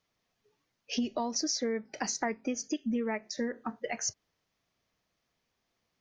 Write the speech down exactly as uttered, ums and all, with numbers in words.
He also served as artistic director of the exhibition.